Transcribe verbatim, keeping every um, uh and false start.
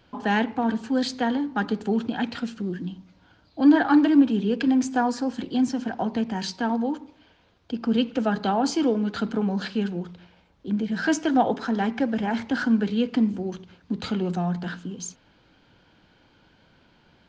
werkbare voorstelle, maar dit word nie uitgevoer nie. Onder andere moet die rekeningsstelsel vir eens en vir altyd herstel word, die korrekte waardasierol moet gepromulgeer word en die register waarop gelyke beregtiging bereken word, moet geloofwaardig wees.